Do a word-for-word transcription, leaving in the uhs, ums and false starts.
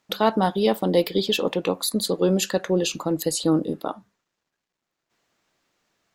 trat Maria von der griechisch-orthodoxen zur römisch-katholischen Konfession über.